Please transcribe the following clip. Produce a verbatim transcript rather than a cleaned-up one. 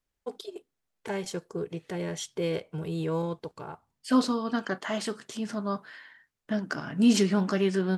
早期退職、リタイアしてもいいよとか。そうそう、なんか退職金、その、なんかにじゅうよんかげつぶ